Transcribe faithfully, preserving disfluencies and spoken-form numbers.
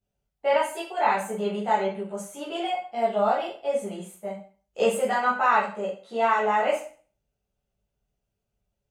per assicurarsi di evitare il più possibile errori e sviste. E se da una parte chi ha la responsabilità